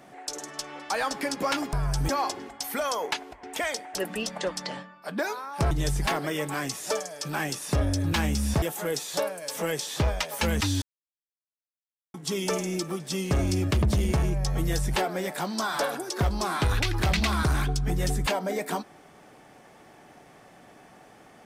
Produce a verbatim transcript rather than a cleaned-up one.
I am Ken Panu, top, flow, king. The beat doctor. Adam? Yes, you come here nice, nice, nice. Yeah, fresh, fresh, fresh. Buji, buji, buji. Yes, you come here, come on, come on, come on. Yes, you come here, come.